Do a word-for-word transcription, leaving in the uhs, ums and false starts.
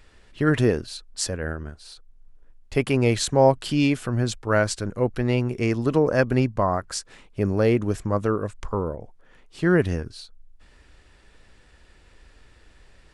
"Here it is," said Aramis, taking a small key from his breast and opening a little ebony box inlaid with mother of pearl. "Here it is."